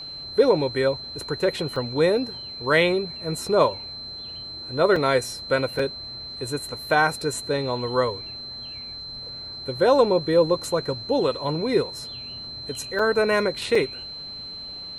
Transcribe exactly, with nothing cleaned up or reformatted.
Velomobile is protection from wind, rain, and snow. Another nice benefit is it's the fastest thing on the road. The Velomobile looks like a bullet on wheels. Its aerodynamic shape